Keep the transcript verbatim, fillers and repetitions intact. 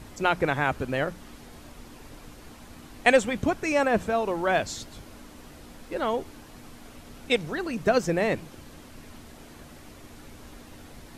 It's not going to happen there. And as we put the N F L to rest, you know, it really doesn't end.